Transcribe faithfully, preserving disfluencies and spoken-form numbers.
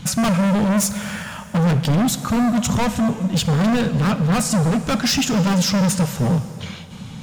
Erstmal haben wir uns auf der Gamescom getroffen und ich meine, war, war es die Worldbug-Geschichte oder war es schon was davor?